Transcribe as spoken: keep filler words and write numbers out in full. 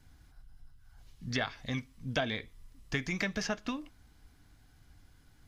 Ya, en, dale. ¿Te tinca empezar tú?